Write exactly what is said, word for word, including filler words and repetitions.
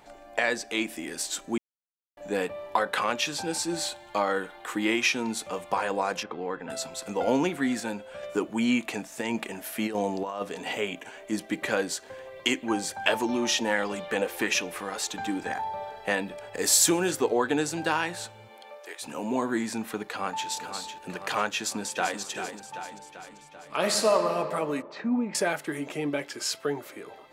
As atheists, we that our consciousnesses are creations of biological organisms, and the only reason that we can think and feel and love and hate is because it was evolutionarily beneficial for us to do that. And as soon as the organism dies, there's no more reason for the consciousness, and the consciousness dies too. I saw Rob probably two weeks after he came back to Springfield.